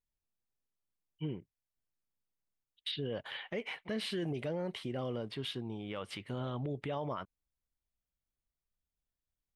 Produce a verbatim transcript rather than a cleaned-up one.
嗯。是，哎，但是你刚刚提到了，就是你有几个目标嘛？